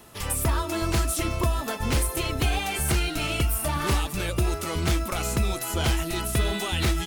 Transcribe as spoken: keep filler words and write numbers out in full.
Самый лучший повод вместе веселиться. Главное утром не проснуться лицом в оливье.